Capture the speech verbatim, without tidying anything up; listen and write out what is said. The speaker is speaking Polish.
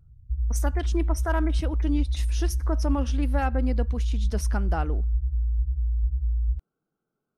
Ostatecznie postaramy się uczynić wszystko, co możliwe, aby nie dopuścić do skandalu.